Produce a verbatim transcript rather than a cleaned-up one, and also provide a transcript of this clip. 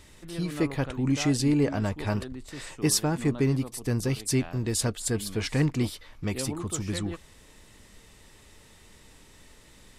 tiefe katholische Seele anerkannt. Es war für Benedikt den Sechzehnten deshalb selbstverständlich, Mexiko zu besuchen.